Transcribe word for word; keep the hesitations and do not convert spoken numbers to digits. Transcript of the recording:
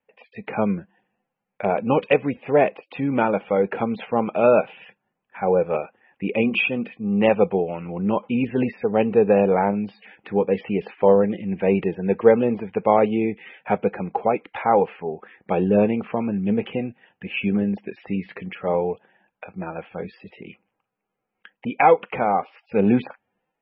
to come. Uh, not every threat to Malifaux comes from Earth. However, the ancient Neverborn will not easily surrender their lands to what they see as foreign invaders, and the gremlins of the Bayou have become quite powerful by learning from and mimicking the humans that seized control of Malifaux City. The outcasts are loose.